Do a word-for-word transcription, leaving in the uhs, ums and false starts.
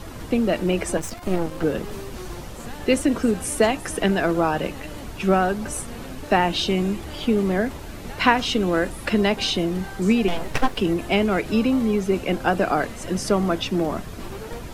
thing that makes us feel good. This includes sex and the erotic, drugs, fashion, humor, passion work, connection, reading, cooking, and or eating, music, and other arts, and so much more.